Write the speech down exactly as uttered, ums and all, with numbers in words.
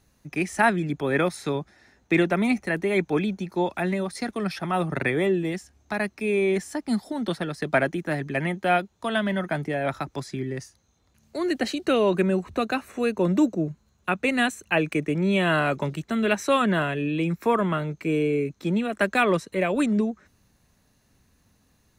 que es hábil y poderoso, pero también estratega y político al negociar con los llamados rebeldes para que saquen juntos a los separatistas del planeta con la menor cantidad de bajas posibles. Un detallito que me gustó acá fue con Dooku. Apenas al que tenía conquistando la zona le informan que quien iba a atacarlos era Windu,